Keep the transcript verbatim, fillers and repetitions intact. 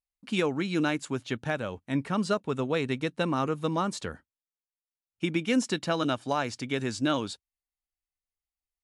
Pinocchio reunites with Geppetto and comes up with a way to get them out of the monster. He begins to tell enough lies to get his nose